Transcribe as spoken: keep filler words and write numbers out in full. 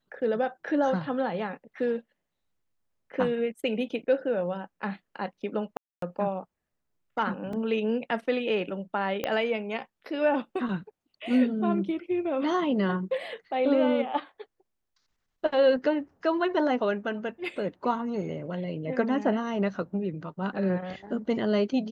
คือแล้วแบบคือเราทำค่ะหลายอย่างคือคือค่ะสิ่งที่คิดก็คือแบบว่าอ่ะอัดคลิปลงไปแล้วก็ค่ะฝังค่ะลิงก์ affiliate ลงไปอะไรอย่างเงี้ยคือแบบ ค่ะอืม ความคิดคือแบบ ได้นะ ไปเออ เรื่อยอ่ะเออก็ก็ไม่เป็นไรค่ะมันมันมันเปิดกว้างอยู่แล้วอะไรอย่างเงี้ใช่ไหมยก็น่าจะได้นะคะคุณบิ่มบอกว่าเออ่อเออาเป็นอะไรที่